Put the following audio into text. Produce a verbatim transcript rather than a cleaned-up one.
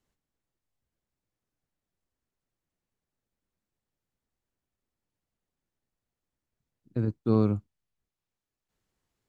Evet, doğru.